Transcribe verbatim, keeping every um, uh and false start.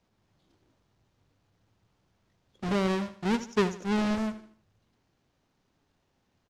Да, естественно.